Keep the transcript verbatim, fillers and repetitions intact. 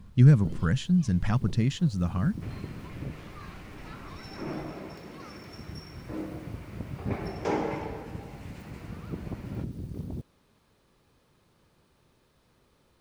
You have oppressions and palpitations of the heart?